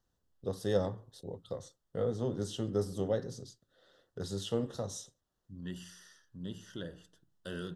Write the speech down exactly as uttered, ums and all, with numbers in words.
Sagt sie, ja, so krass. Ja, so ist schon, das ist, so weit ist es. Das ist schon krass. Nicht, nicht schlecht. Also